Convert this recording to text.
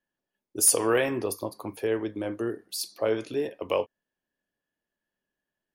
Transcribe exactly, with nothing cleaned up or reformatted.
The sovereign does not confer with members privately about